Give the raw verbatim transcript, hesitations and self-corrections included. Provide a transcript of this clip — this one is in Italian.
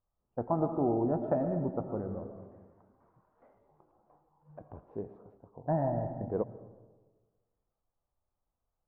Cioè quando tu li accendi butta fuori addosso. È pazzesco questa cosa. Eh, sì. Però